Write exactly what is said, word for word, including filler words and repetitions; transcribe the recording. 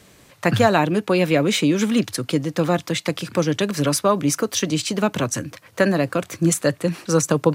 Takie alarmy pojawiały się już w lipcu, kiedy to wartość takich pożyczek wzrosła o blisko trzydzieści dwa procent. Ten rekord niestety został pobity